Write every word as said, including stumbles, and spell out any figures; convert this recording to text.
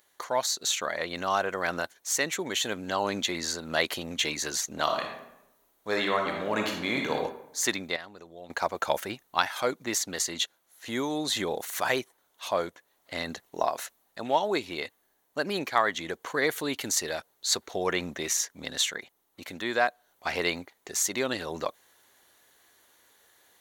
across Australia, united around the central mission of knowing Jesus and making Jesus known. Whether you're on your morning commute or sitting down with a warm cup of coffee, I hope this message fuels your faith, hope, and love. And while we're here, let me encourage you to prayerfully consider supporting this ministry. You can do that by heading to city on a hill dot com.